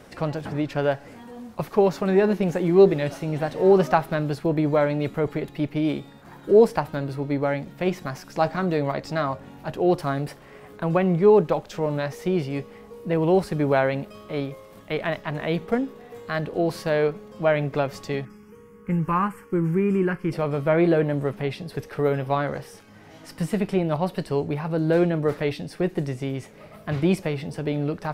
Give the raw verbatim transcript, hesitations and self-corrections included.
contact with each other. Of course, one of the other things that you will be noticing is that all the staff members will be wearing the appropriate P P E. All staff members will be wearing face masks like I'm doing right now at all times, and when your doctor or nurse sees you, they will also be wearing a, a, an apron and also wearing gloves too. In Bath, we're really lucky to have a very low number of patients with coronavirus. Specifically in the hospital, we have a low number of patients with the disease, and these patients are being looked after